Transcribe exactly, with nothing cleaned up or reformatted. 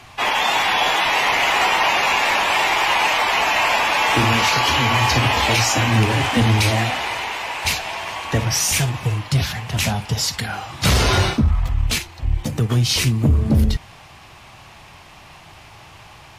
When she came into the place I knew right then and there, there was something different about this girl. The way she moved,